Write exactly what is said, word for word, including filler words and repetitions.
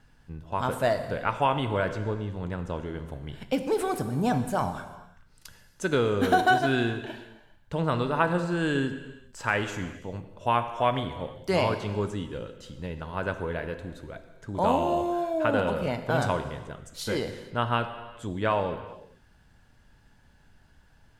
嗯花粉，粉对啊，花蜜回来经过蜜蜂的酿造就变蜂蜜。哎、欸，蜜蜂怎么酿造啊？这个就是通常都是它就是采取蜂花花蜜以后，然后经过自己的体内，然后它再回来再吐出来，吐到它的蜂巢里面这样子。哦 okay, 嗯、是，那它主要